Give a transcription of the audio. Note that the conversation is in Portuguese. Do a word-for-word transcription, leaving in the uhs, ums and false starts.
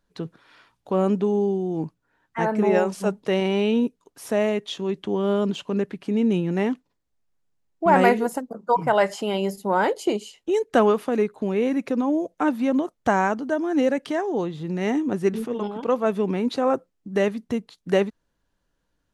Quando a Era criança novo. tem sete, oito anos, quando é pequenininho, né? Ué, mas Mas você notou que ela tinha isso antes? então eu falei com ele que eu não havia notado da maneira que é hoje, né? Mas ele falou que Uhum. provavelmente ela deve ter, deve